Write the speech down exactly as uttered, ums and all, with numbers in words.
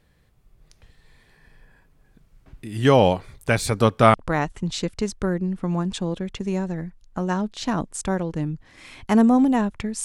Joo, tässä tota... breath and shift his burden from one shoulder to the other. A loud shout startled him, and a moment after